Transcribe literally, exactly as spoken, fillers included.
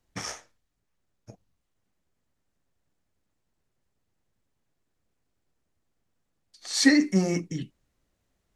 Sí, y,